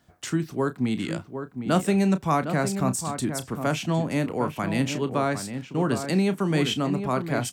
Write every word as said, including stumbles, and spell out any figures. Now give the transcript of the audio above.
Truthwork Media. Truthwork Media. Nothing in the podcast Nothing constitutes in the podcast professional and or financial advice, financial nor does any information on the podcast